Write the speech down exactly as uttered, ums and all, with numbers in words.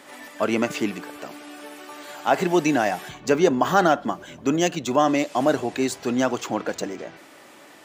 और ये मैं फील भी करता हूँ। आखिर वो दिन आया जब ये महान आत्मा दुनिया की जुबां में अमर होकर इस दुनिया को छोड़कर चले गए।